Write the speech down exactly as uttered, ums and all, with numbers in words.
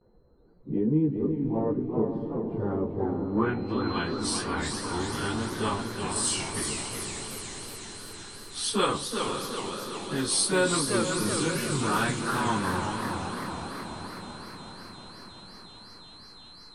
You need the particles to travel with the light cycle and adopt its shape. So, instead of the position icon